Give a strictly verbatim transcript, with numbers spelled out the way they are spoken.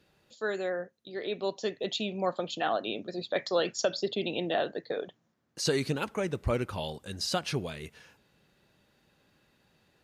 further, you're able to achieve more functionality with respect to like substituting in and out of the code. So you can upgrade the protocol in such a way